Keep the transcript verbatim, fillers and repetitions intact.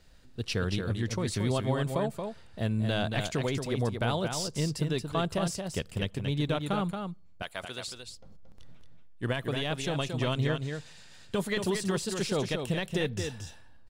the charity, the charity of your choice. If you want more info, info and, and uh, extra, extra ways to get more ballots, ballots into, into the, the contest, contest get connected media dot com. Back after Back this. this. You're back You're with back the App Show. Mike and John here. here. Don't forget Don't to listen to our sister show, Get Connected.